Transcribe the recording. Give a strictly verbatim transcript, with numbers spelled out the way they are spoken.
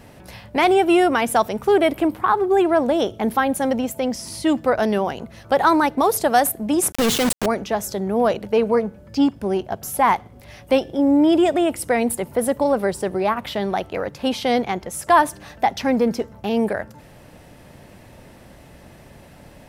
Many of you, myself included, can probably relate and find some of these things super annoying. But unlike most of us, these patients weren't just annoyed, they were deeply upset. They immediately experienced a physical aversive reaction like irritation and disgust that turned into anger.